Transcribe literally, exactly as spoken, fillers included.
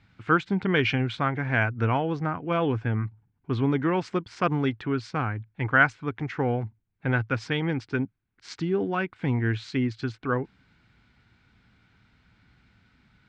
The first intimation Usanga had that all was not well with him was when the girl slipped suddenly to his side and grasped the control, and at the same instant, steel-like fingers seized his throat.